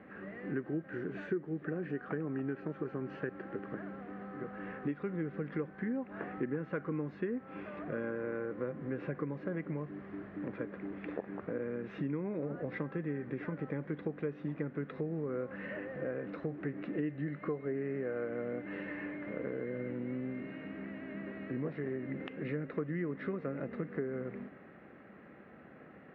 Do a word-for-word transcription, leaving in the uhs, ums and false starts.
Le groupe, ce groupe-là, je l'ai créé en mille neuf cent soixante-sept à peu près. Les trucs de folklore pur, eh bien ça a commencé, euh, bah, mais ça a commencé avec moi, en fait. Euh, sinon, on, on chantait des, des chants qui étaient un peu trop classiques, un peu trop, euh, euh, trop édulcorés. Euh, euh, et moi, j'ai introduit autre chose, un, un truc. Euh,